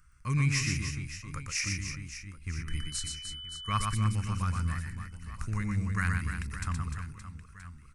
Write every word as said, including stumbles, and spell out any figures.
Only she, but she, he repeats, grasping the bottle by the neck, pouring more brandy into the tumbler.